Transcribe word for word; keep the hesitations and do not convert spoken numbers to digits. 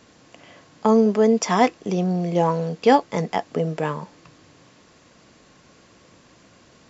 Ong Boon Tat, Lim Leong Geok and Edwin Brown